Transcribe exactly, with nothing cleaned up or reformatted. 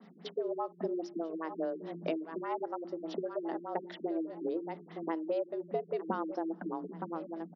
She walked in the snow matters, in the height of the children affection and grief, and gave him fifty pounds on account for husband.